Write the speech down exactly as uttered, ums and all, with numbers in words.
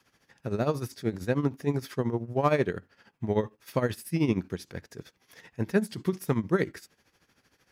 allows us to examine things from a wider, more far-seeing perspective, and tends to put some brakes